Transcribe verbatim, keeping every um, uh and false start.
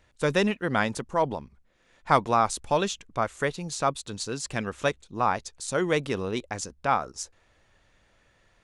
So then it remains a problem. How glass polished by fretting substances can reflect light so regularly as it does.